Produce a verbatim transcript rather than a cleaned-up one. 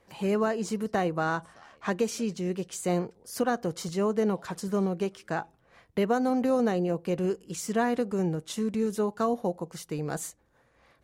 平和維持部隊は激しい銃撃戦、空と地上での活動の激化、レバノン領内におけるイスラエル軍の駐留増加を報告しています。